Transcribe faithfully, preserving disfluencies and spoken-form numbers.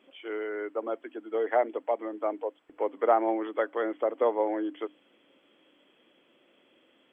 do mety. Kiedy dojechałem, to padłem tam pod, pod bramą, że tak powiem, startową i przez